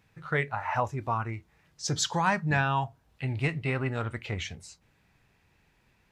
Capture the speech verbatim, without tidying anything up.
create a healthy body. Subscribe now and get daily notifications.